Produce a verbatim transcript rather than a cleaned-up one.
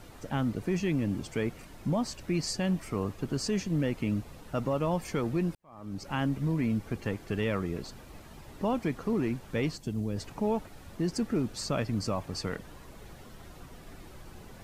and the fishing industry must be central to decision-making about offshore wind farms and marine protected areas. Padraig Cooley, based in West Cork, is the group's sightings officer.